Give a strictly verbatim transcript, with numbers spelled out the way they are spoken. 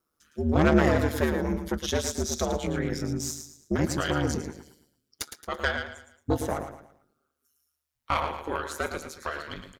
When am I ever film for just nostalgia reasons? Might surprise you. Okay. We'll fly. Oh, of course. That doesn't surprise me.